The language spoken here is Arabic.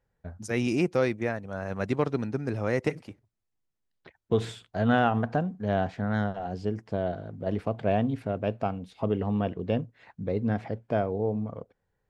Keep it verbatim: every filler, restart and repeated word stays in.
زي ايه طيب؟ يعني ما, ما دي برضو من ضمن الهوايات، احكي. بص انا عامه عشان انا عزلت بقالي فتره يعني، فبعدت عن صحابي اللي هم القدام. بعدنا في حته وهم